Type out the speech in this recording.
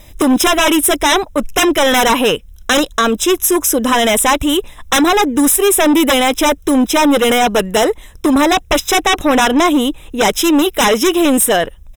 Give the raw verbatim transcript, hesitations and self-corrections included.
तुमच्या गाडीचं काम उत्तम करणार आहे आणि आमची चूक सुधारण्यासाठी आम्हाला दुसरी संधी देण्याच्या तुमच्या निर्णयाबद्दल तुम्हाला पश्चाताप होणार नाही याची मी काळजी घेईन सर.